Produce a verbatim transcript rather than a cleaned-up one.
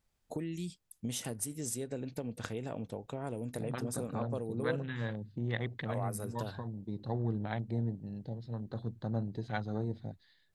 كلي، مش هتزيد الزياده اللي انت متخيلها او متوقعها لو انت لعبت فهمتك مثلا ابر فهمتك ولور وكمان في عيب او كمان إن هو عزلتها. أصلا بيطول معاك جامد، إن أنت مثلا تاخد تمن تسع زوايا،